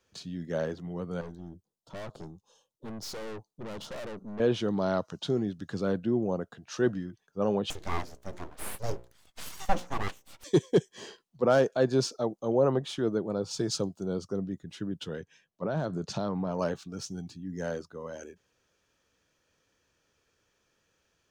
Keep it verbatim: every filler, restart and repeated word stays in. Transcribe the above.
to you guys more than I do talking. And so, you know, I try to measure my opportunities because I do want to contribute, because I don't want you guys to think I'm But I, I just, I, I want to make sure that when I say something that's going to be contributory, but I have the time of my life listening to you guys go at it.